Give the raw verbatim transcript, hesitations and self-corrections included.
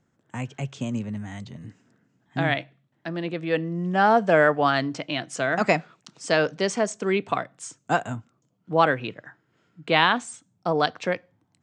I, I can't even imagine. All right. I'm going to give you another one to answer. Okay. So this has three parts. Uh-oh. Water heater. Gas, electric,